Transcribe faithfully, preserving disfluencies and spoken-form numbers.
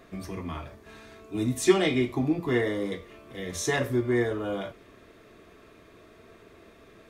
informale. Un'edizione che comunque eh, serve per